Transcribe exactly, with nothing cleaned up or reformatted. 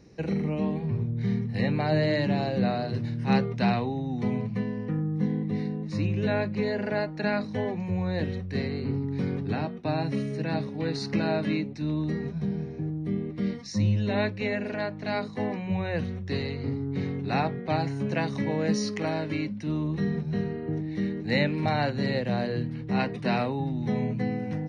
De madera al ataúd. Si la guerra trajo muerte, la paz trajo esclavitud. Si la guerra trajo muerte, la paz trajo esclavitud. De madera al ataúd.